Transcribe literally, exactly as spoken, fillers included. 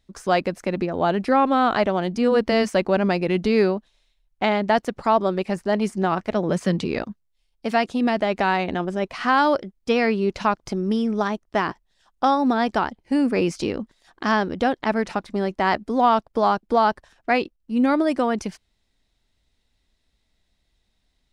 looks like it's going to be a lot of drama. I don't want to deal with this. Like, what am I going to do? And that's a problem because then he's not going to listen to you. If I came at that guy and I was like, how dare you talk to me like that? Oh my God, who raised you? Um, don't ever talk to me like that. Block, block, block, right? You normally go into